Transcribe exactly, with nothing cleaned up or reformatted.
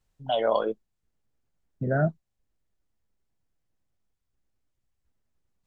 này rồi. Thì đó.